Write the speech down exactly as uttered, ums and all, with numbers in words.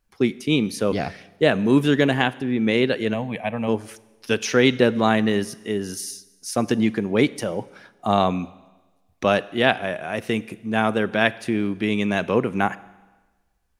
complete team. So yeah, yeah moves are going to have to be made. You know, I don't know if the trade deadline is is something you can wait till. Um, but yeah, I, I think now they're back to being in that boat of not